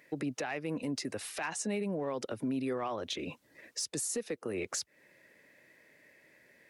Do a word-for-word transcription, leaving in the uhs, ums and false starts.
We'll be diving into the fascinating world of meteorology, specifically exp-